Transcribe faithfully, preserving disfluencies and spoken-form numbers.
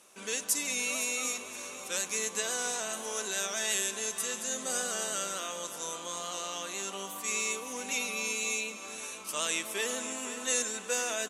متين فقداه العين تدمع وضماير في ونين خايف ان البعد